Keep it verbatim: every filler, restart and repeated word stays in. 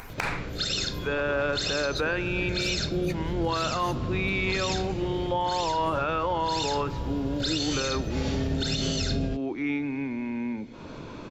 ذات بينكم وأطيعوا الله ورسوله